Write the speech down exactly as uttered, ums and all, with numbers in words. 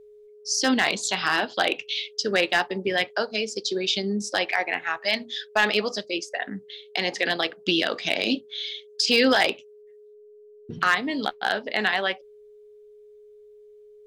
so nice to have, like, to wake up and be like, okay, situations like are going to happen, but I'm able to face them and it's going to like be okay. Two, like, I'm in love and I like